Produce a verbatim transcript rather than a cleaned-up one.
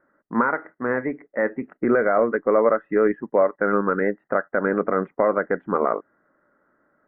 Marc mèdic, ètic i legal de col·laboració i suport en el maneig, tractament o transport d'aquests malalts.